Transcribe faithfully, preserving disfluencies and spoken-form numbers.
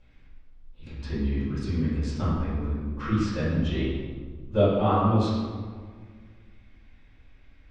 He continued, resuming his thumping with increased energy. The, um, was